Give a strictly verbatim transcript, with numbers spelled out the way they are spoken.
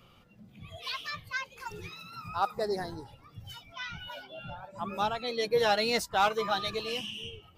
आप क्या दिखाएंगी? हमारा कहीं लेके जा रही हैं स्टार दिखाने के लिए।